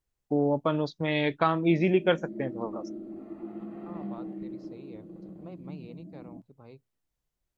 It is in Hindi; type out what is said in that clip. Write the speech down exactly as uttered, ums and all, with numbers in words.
तो अपन उसमें काम इजीली कर सकते हैं थोड़ा सा। हाँ बात तेरी सही है। मैं मैं ये नहीं कह रहा हूँ कि भाई